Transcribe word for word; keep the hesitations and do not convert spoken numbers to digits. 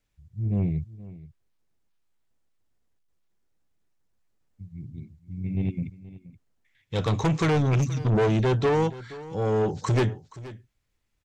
음, 음, 약간 컴플레인을 하고 뭐 이래도, 어, 그게